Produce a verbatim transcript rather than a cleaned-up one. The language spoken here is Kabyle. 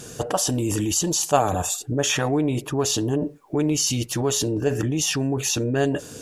Aṭas n yidlisen s taɛrabt, maca win yettwassnen, win i s-yettwassen d adlis umi semman